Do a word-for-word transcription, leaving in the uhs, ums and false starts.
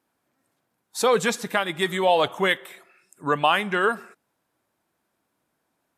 So just to kind of give you all a quick reminder,